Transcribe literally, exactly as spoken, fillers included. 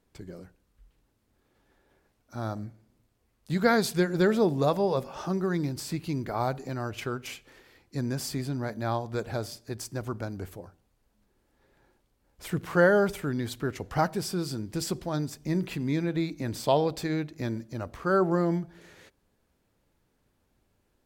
together. Um, you guys, there, there's a level of hungering and seeking God in our church in this season right now that has, it's never been before. Through prayer, through new spiritual practices and disciplines, in community, in solitude, in, in a prayer room,